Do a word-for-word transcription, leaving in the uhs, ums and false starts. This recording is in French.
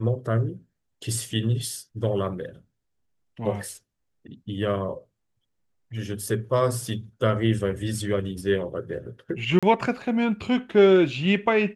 montagnes qui se finissent dans la mer. Donc, Ouais. il y a, je ne sais pas si tu arrives à visualiser, on va dire, le truc. Je vois très très bien le truc. Euh, j'y ai pas été,